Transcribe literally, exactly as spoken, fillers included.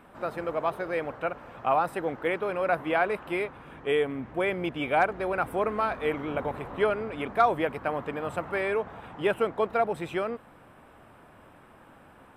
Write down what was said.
Están siendo capaces de demostrar avance concreto en obras viales que eh, pueden mitigar de buena forma el, la congestión y el caos vial que estamos teniendo en San Pedro, y eso en contraposición